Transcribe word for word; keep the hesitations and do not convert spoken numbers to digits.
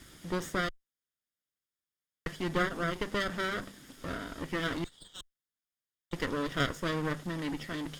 decide if you don't like it that hot, uh, if you're not used to it really hot, so I would recommend maybe trying to